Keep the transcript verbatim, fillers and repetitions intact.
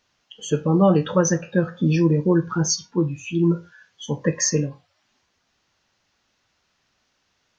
Cependant, les trois acteurs qui jouent les rôles principaux du film sont excellents.